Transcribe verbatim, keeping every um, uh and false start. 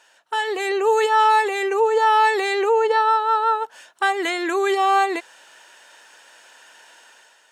Alléluia, Alléluia, Alléluia, Alléluia, Alléluia.